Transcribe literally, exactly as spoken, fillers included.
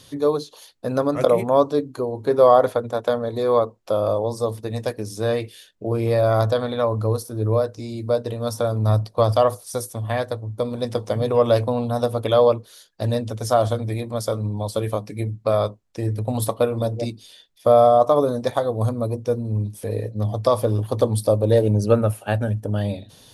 تتجوز. انما انت لو اكيد. ناضج وكده وعارف انت هتعمل ايه وهتوظف دنيتك ازاي وهتعمل ايه لو اتجوزت دلوقتي بدري مثلا، هتكون هتعرف تسيستم حياتك وتكمل اللي انت بتعمله، ولا هيكون هدفك الاول ان انت تسعى عشان تجيب مثلا مصاريف او تجيب ت- تكون مستقر مادي. فاعتقد ان دي حاجة مهمة جدا في نحطها في الخطة المستقبلية بالنسبة لنا في حياتنا الاجتماعية.